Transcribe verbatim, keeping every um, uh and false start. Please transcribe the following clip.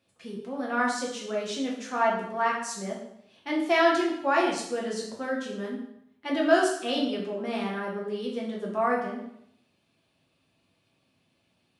People in our situation have tried the blacksmith, and found him quite as good as a clergyman, and a most amiable man, I believe, into the bargain.